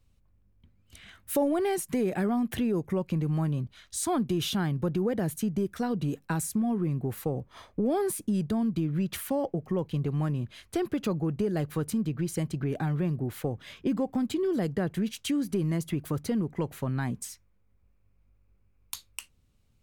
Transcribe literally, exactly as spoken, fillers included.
For Wednesday around three o'clock in the morning, sun dey shine but the weather still dey cloudy as small rain go fall. Once e don dey reach four o'clock in the morning, temperature go dey like fourteen degrees centigrade and rain go fall. E go continue like that reach Tuesday next week for ten o'clock for night.